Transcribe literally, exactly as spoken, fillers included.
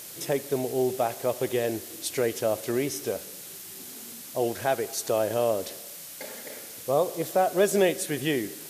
take them all back up again straight after Easter. Old habits die hard. Well, if that resonates with you,